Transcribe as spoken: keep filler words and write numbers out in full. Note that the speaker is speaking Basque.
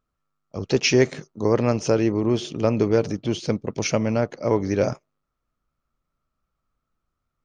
Hautetsiek gobernantzari buruz landu behar dituzten proposamenak hauek dira.